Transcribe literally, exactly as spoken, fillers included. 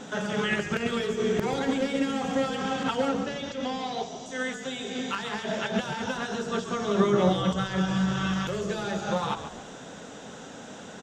A few minutes, but anyways, we're all going to be hanging out up front. I want to thank Jamal. Seriously, I have, I've, not, I've not had this much fun on the road in a long time. Those guys rock.